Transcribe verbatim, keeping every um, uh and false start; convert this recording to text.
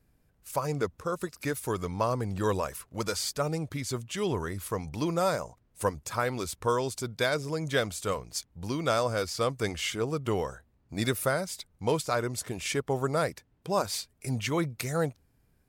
Find the perfect gift for the mom in your life with a stunning piece of jewelry from Blue Nile. From timeless pearls to dazzling gemstones, Blue Nile has something she'll adore. Need it fast? Most items can ship overnight. Plus, enjoy guaranteed